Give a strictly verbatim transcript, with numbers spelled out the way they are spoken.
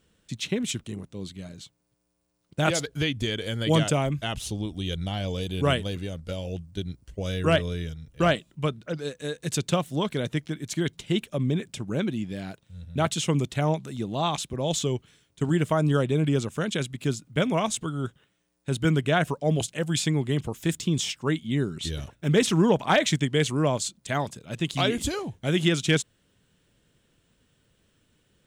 the championship game with those guys. That's yeah, they did, and they one got time. absolutely annihilated. Right. And Le'Veon Bell didn't play right. really, and yeah. right. But it's a tough look, and I think that it's going to take a minute to remedy that, mm-hmm. not just from the talent that you lost, but also to redefine your identity as a franchise. Because Ben Roethlisberger has been the guy for almost every single game for fifteen straight years. Yeah. And Mason Rudolph, I actually think Mason Rudolph's talented. I think he. I do too. I think he has a chance.